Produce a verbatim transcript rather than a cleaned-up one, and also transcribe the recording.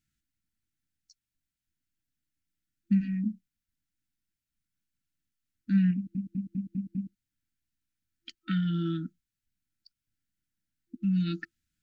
음, 음, 음, 음, 음, 음, 음, 음,